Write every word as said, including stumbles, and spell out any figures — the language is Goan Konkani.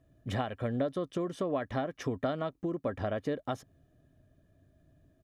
झारखंडाचो चडसो वाठार छोटा नागपूर पठाराचेर आसा.